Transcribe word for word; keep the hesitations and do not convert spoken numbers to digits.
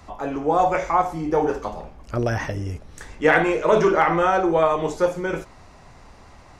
الواضحة في دولة قطر. الله يحييك. يعني رجل أعمال ومستثمر